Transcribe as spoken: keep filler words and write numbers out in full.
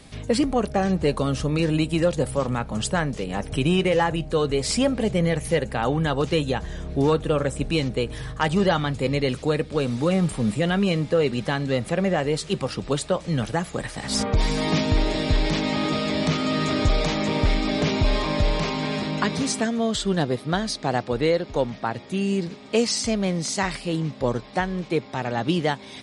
Es importante consumir líquidos de forma constante. Adquirir el hábito de siempre tener cerca una botella u otro recipiente ayuda a mantener el cuerpo en buen funcionamiento, evitando enfermedades y, por supuesto, nos da fuerzas. Aquí estamos una vez más para poder compartir ese mensaje importante para la vida